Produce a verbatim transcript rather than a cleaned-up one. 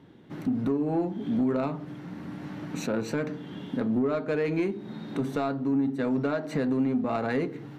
दो गुणा सड़सठ, जब गुणा करेंगे तो सात दूनी चौदह, छः दूनी बारह, एक